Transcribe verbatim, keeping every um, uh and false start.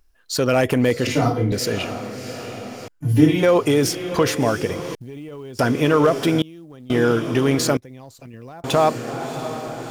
so that I can make a shopping decision. Video is push marketing. Video is I'm interrupting you when you're doing something else on your laptop.